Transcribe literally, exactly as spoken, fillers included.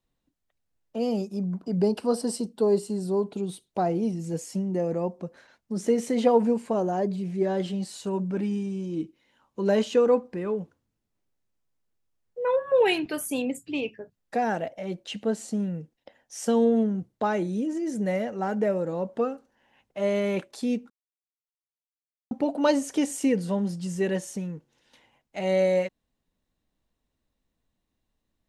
Hein, e, e bem que você citou esses outros países assim da Europa. Não sei se você já ouviu falar de viagens sobre o leste europeu. Muito assim, me explica. Cara, é tipo assim, são países, né, lá da Europa, é, que um pouco mais esquecidos, vamos dizer assim.